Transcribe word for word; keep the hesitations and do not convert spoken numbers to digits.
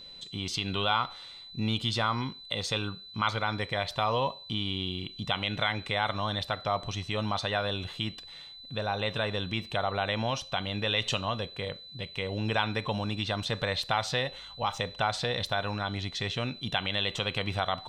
Y sin duda, Nicky Jam es el más grande que ha estado y, y también rankear, ¿no?, en esta octava posición, más allá del hit, de la letra y del beat que ahora hablaremos, también del hecho, ¿no?, de que, de que un grande como Nicky Jam se prestase o aceptase estar en una music session, y también el hecho de que Bizarrap